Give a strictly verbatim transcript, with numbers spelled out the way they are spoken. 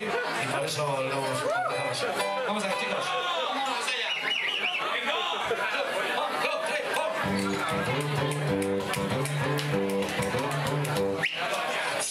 Y por eso lo hemos... Vamos a ver, chicos. Vamos allá. Un, dos, tres, cuatro.